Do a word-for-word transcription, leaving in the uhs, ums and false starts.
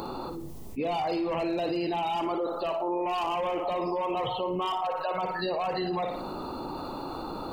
يا أيها الذين آمنوا اتقوا الله ولتنظر نفس ما قدمت لغد